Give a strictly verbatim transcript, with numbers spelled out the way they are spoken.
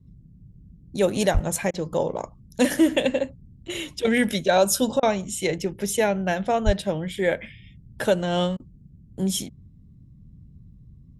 有一两个菜就够了。就是比较粗犷一些，就不像南方的城市，可能你喜